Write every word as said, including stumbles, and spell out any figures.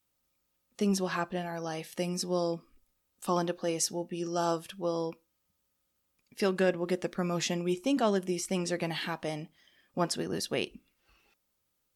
things will happen in our life. Things will fall into place. We'll be loved. We'll feel good. We'll get the promotion. We think all of these things are going to happen once we lose weight.